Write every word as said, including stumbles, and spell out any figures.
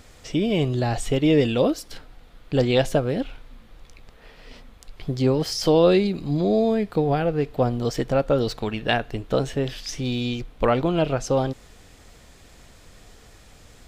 Sí, en la serie de Lost. ¿La llegaste a ver? Yo soy muy cobarde cuando se trata de oscuridad. Entonces, si por alguna razón